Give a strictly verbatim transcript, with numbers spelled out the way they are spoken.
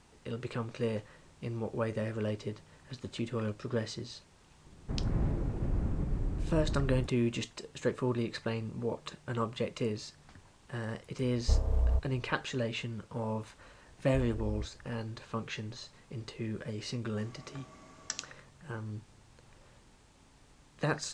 it'll become clear in what way they are related as the tutorial progresses. First, I'm going to just straightforwardly explain what an object is. Uh, it is an encapsulation of variables and functions into a single entity. Um, that's